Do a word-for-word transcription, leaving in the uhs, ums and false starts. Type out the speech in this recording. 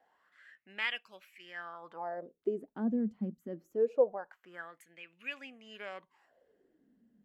medical field or these other types of social work fields, and they really needed